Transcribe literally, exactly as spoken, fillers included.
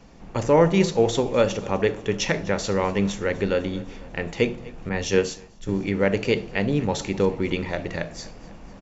Authorities also urged the public to check their surroundings regularly and take measures to eradicate any mosquito breeding habitats.